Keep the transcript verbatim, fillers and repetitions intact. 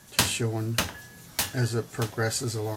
to show as it progresses along.